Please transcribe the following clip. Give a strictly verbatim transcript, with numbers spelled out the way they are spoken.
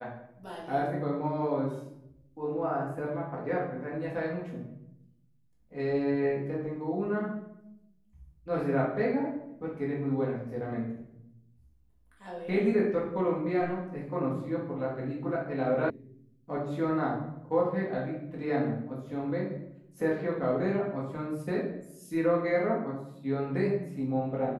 A Vale. ver si podemos, podemos hacer más partidas, porque esa niña sabe mucho. Eh, ya tengo una. No, si la pega, porque eres muy buena, sinceramente. A ¿Qué ver. director colombiano es conocido por la película El Abrazo? Opción A, Jorge Ali Triana. Opción B, Sergio Cabrera. Opción C, Ciro Guerra. Opción D, Simón Brand.